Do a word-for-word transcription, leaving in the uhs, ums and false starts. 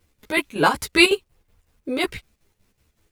پیٹھ لتھ پیٚیہ، مےٚ پھ